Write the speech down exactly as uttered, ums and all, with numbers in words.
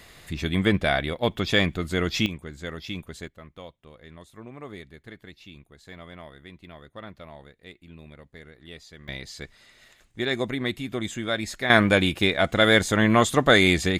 Ufficio d'inventario. Ottocento zero cinque zero cinque settantotto è il nostro numero verde, tre tre cinque sei nove nove due nove quattro nove è il numero per gli sms. Vi leggo prima i titoli sui vari scandali che attraversano il nostro paese.